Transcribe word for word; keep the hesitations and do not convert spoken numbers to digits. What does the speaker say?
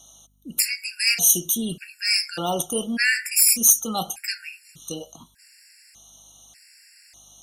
I diversi tipi vengono alternati sistematicamente.